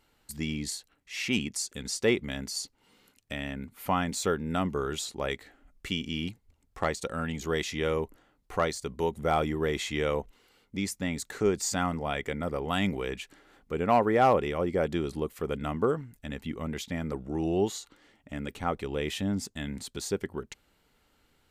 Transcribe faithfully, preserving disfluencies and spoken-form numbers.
these sheets and statements and find certain numbers like P E, price to earnings ratio, price to book value ratio. These things could sound like another language, but in all reality, all you got to do is look for the number. And if you understand the rules and the calculations and specific return